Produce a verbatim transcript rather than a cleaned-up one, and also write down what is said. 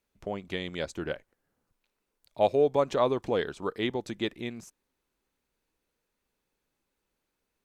point game yesterday. A whole bunch of other players were able to get in